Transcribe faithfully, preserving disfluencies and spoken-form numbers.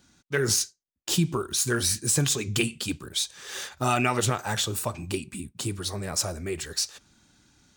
there's keepers. There's essentially gatekeepers. Uh, now there's not actually fucking gatekeepers on the outside of the Matrix.